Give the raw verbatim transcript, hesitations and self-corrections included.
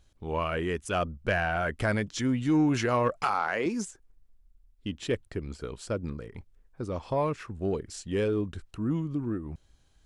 Why, it's a bear. Cannot you use your eyes?" He checked himself suddenly, as a harsh voice yelled through the room.